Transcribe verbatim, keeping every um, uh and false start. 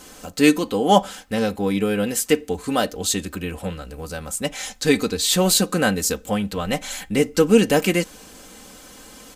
ということを、なんかこういろいろね、ステップを踏まえて教えてくれる本なんでございますね。ということで、小食なんですよ、ポイントはね。レッドブルだけで